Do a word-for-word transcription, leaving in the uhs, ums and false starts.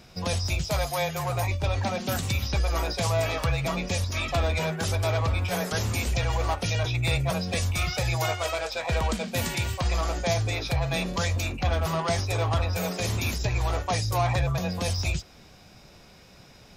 Let's see, son of where I do with that, he's feeling kinda thirsty, sipping on this L A, it really got me tipsy, trying to get a grip and not a monkey trying to grip me, hit her with my finger, now she getting kinda sticky, said he wanna fight, but I should hit her with the fifty, fucking on the fat bitch, and her name Brittany, counted on my racks, hit her honeys in the fifties, said you wanna fight, so I hit him in his lip seat.